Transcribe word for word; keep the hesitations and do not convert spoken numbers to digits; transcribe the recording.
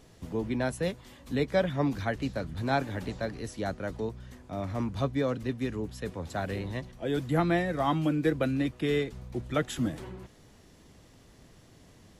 गोगिना से लेकर हम घाटी तक, भनार घाटी तक इस यात्रा को हम भव्य और दिव्य रूप से पहुंचा रहे हैं। अयोध्या में राम मंदिर बनने के उपलक्ष्य में